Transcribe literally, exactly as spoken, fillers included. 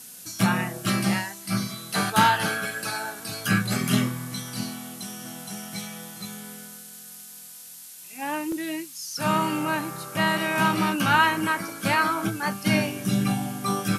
Finally at the bottom of the list. And it's so much better on my mind not to count my days.